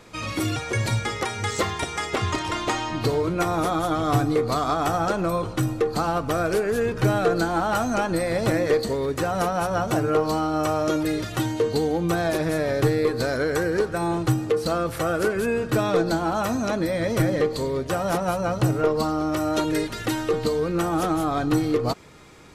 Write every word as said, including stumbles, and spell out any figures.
दोनानी भानो खबर कनाने को जारवाने घूमेरे दर्दा सफर कनाने को जारवाने दोनानी